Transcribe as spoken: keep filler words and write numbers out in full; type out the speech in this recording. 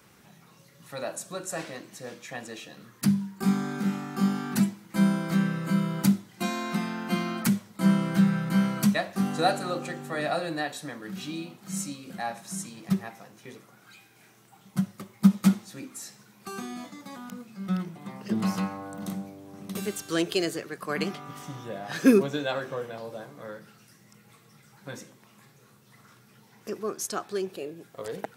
for that split second to transition. Okay, so that's a little trick for you. Other than that, just remember G, C, F, C, and have fun. Here's a sweet. Oops. If it's blinking, is it recording? Yeah. Was it not recording that whole time? Or let me see. It won't stop blinking. Oh, really?